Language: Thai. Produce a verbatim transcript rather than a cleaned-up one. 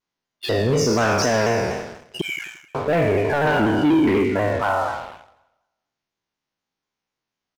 ฉันสบายใจได้เห็นท่าทีที่เปลี่ยนแปลงไป